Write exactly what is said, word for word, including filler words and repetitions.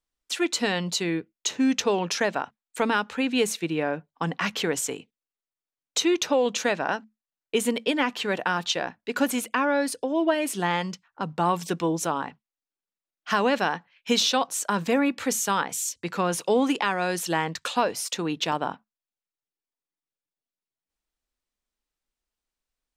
Let's return to Too Tall Trevor from our previous video on accuracy. Too Tall Trevor is an inaccurate archer because his arrows always land above the bullseye. However, his shots are very precise because all the arrows land close to each other.